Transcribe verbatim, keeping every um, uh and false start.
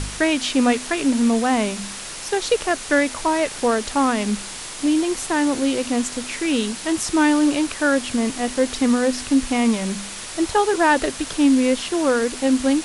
afraid she might frighten him away, so she kept very quiet for a time, leaning silently against a tree and smiling encouragement at her timorous companion, until the rabbit became reassured and blinked